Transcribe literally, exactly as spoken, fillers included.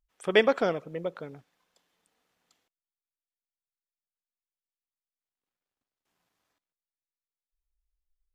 Foi bem bacana, foi bem bacana.